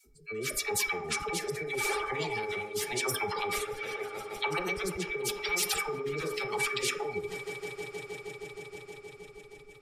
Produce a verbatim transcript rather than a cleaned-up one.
Nichts als Form. Ich aus dem Gespräch heraus, nicht aus dem Kopf. Und wenn etwas nicht genug passt, formuliert es dann auch für dich um.